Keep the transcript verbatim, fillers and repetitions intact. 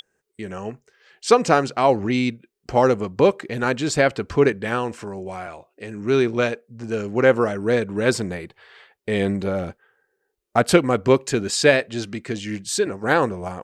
you know? Sometimes I'll read part of a book and I just have to put it down for a while and really let the whatever I read resonate. And uh, I took my book to the set just because you're sitting around a lot